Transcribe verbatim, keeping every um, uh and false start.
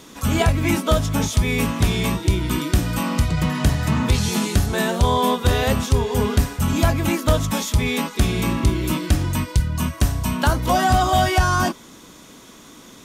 jak gwizdочко świtili. Widzieliśmy ho wieczór, jak gwizdочко świtili. Tam twoja